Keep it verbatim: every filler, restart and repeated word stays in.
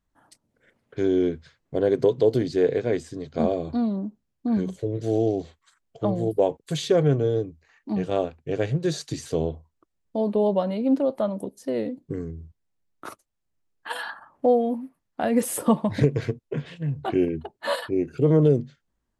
그 만약에 너 너도 이제 애가 응, 있으니까 응, 그 응, 공부 어, 공부 막 푸시하면은 응. 애가 애가 힘들 수도 있어. 어, 너가 많이 힘들었다는 거지? 음. 어, 알겠어. 그, 그 그러면은